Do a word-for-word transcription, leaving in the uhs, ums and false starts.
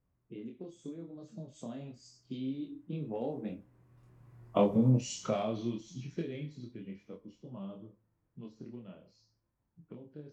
Ele possui algumas funções que envolvem alguns casos diferentes do que a gente está acostumado nos tribunais. Então, o T